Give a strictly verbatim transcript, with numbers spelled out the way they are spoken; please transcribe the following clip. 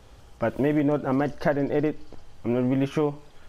but maybe not a match card and edit. I'm not really sure.